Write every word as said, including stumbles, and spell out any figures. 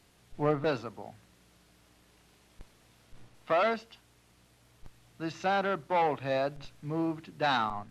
were visible. First, the center bolt heads moved down.